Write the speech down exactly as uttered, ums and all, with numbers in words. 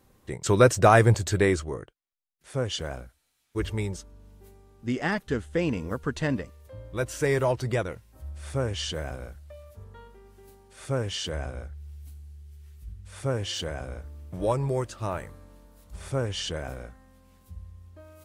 So let's dive into today's word, fashal, which means the act of feigning or pretending. Let's say it all together. Fashal, fashal, fashal. One more time. Fashal.